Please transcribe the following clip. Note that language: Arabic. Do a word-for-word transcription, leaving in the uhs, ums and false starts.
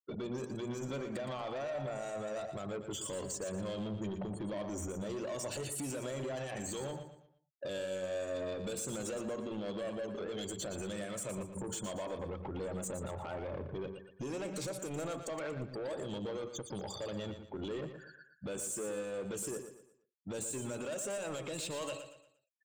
بالن- بالنسبة للجامعة بقى ما ما, لا ما عملتش خالص. يعني هو ممكن يكون في بعض الزمايل، اه صحيح في زمايل يعني اعزهم، آه بس ما زال برضو الموضوع برضو ايه، ما يزيدش عن زمان. يعني مثلا ما نخرجش مع بعض بره الكليه مثلا او حاجه او كده، لان انا اكتشفت ان انا بطبعي انطوائي. الموضوع ده اكتشفته مؤخرا يعني في الكليه. بس آه بس بس المدرسه ما كانش واضح